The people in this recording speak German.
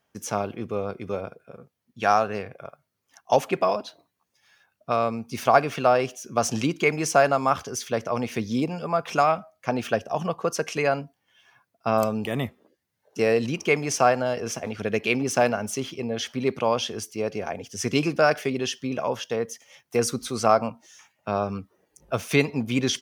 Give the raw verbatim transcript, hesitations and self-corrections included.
diese Zahl über, über äh, Jahre äh, aufgebaut. Ähm, die Frage vielleicht, was ein Lead-Game-Designer macht, ist vielleicht auch nicht für jeden immer klar. Kann ich vielleicht auch noch kurz erklären. Ähm, Gerne. Der Lead-Game-Designer ist eigentlich, oder der Game-Designer an sich in der Spielebranche ist der, der eigentlich das Regelwerk für jedes Spiel aufstellt, der sozusagen ähm, erfinden, wie das